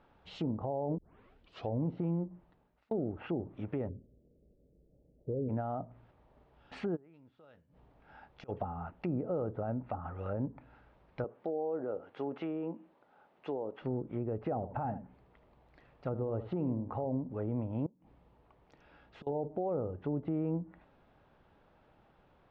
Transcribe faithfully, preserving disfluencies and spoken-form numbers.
性空重新复述一遍。所以呢，适应顺就把第二转法轮的般若诸经做出一个教判，叫做性空为名，说般若诸经